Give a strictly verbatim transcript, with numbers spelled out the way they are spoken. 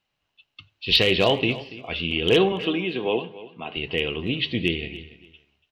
Se sizze altyd: as je je leauwen ferlieze wolle, moatte je teology studearje.